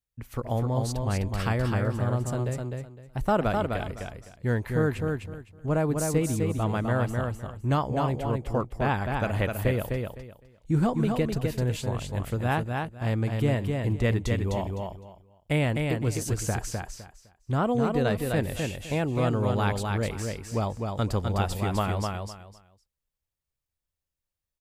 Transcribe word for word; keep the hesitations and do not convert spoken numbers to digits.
for almost, for almost my entire, my entire marathon, marathon on Sunday, Sunday, I thought about, I thought you, about guys, you guys, your encouragement, your encouragement, what I would, what say, I would to say to you about my marathon, marathon not, not wanting to report, report back, back that I had, that failed. I had failed. You helped you me helped get, me to, get the to the finish line, line and for that, and for that I am again, again indebted, indebted to you all. all. And, and it was a success. success. Not only not did I finish, finish and run a relaxed race, race well, well until the last few miles,